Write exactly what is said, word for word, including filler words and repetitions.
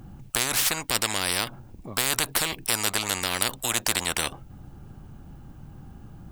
Persian പദമായ ബേദഖൽ എന്നതിൽ നിന്നാണ് ഉരുത്തിരിഞ്ഞത്.